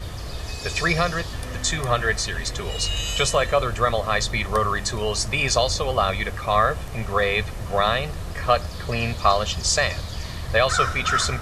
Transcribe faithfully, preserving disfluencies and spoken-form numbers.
The three hundred, the two hundred series tools. Just like other Dremel high-speed rotary tools, these also allow you to carve, engrave, grind, cut, clean, polish, and sand. They also feature some